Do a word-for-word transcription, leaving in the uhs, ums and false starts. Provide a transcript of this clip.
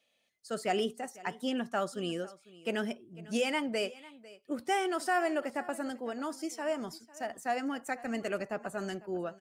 socialistas aquí en los Estados Unidos que nos llenan de, ustedes no saben lo que está pasando en Cuba. No, sí sabemos, sabemos exactamente lo que está pasando en Cuba.